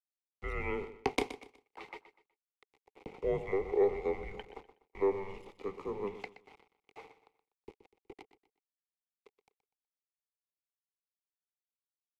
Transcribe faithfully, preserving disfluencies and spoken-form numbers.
ürünü bozmak anlamıyor. Nam takılır.